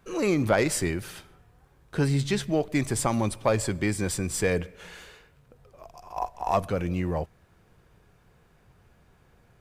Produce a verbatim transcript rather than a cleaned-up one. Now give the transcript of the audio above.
Really invasive, because he's just walked into someone's place of business and said, I've got a new role.